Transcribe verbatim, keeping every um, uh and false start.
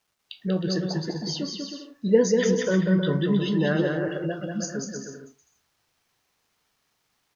Lors de cette compétition, il inscrit un but en demi-finale à l'Arabie saoudite.